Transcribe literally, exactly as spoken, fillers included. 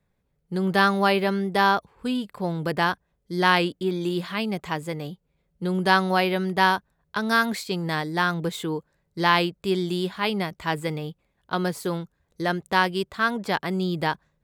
ꯅꯨꯡꯗꯥꯡꯋꯥꯏꯔꯝꯗ ꯍꯨꯏ ꯈꯣꯡꯕꯗ ꯂꯥꯏ ꯏꯜꯂꯤ ꯍꯥꯏꯅ ꯊꯥꯖꯅꯩ, ꯅꯨꯡꯗꯥꯡꯋꯥꯏꯔꯝꯗ ꯑꯉꯥꯡꯁꯤꯡꯅ ꯂꯥꯡꯕꯁꯨ ꯂꯥꯏ ꯇꯤꯜꯂꯤ ꯍꯥꯏꯅ ꯊꯥꯖꯅꯩ ꯑꯃꯁꯨꯡ ꯂꯝꯇꯥꯒꯤ ꯊꯥꯡꯖ ꯑꯅꯤꯗ